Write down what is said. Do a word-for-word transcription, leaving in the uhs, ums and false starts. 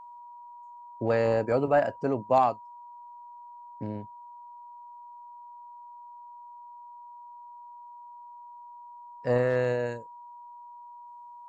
وبيقعدوا بقى يقتلوا في بعض. مم. آه